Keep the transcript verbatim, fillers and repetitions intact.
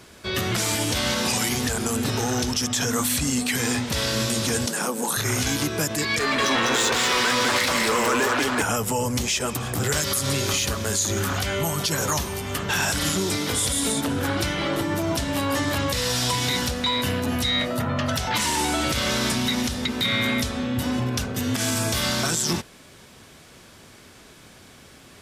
پایین الان اوج ترافیکه، میگن هوا خیلی بده امروز. من به خیال این هوا میشم رد میشم از این ماجرا هر روز. از رو